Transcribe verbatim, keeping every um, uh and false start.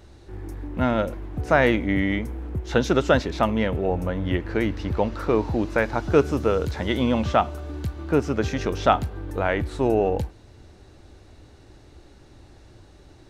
那在于程式的撰写上面，我们也可以提供客户在他各自的产业应用上、各自的需求上来做